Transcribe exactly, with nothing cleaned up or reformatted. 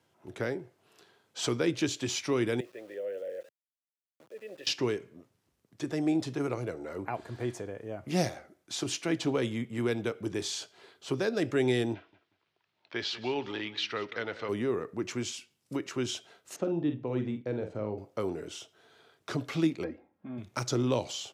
Okay? So they just destroyed anything the I L A F. They didn't destroy it. Did they mean to do it? I don't know. Outcompeted it, yeah. Yeah. So straight away you, you end up with this. So then they bring in this World League stroke N F L Europe, which was which was funded by the N F L owners completely mm. at a loss.